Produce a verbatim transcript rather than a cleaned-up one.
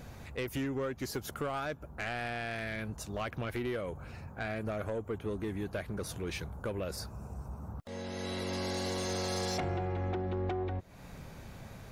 if you were to subscribe and like my video, and I hope it will give you a technical solution. God bless.